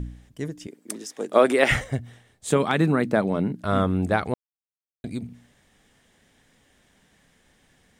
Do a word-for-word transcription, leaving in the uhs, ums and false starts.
Give it to you. You just played that. Oh, yeah. So I didn't write that one. Um, that one... You,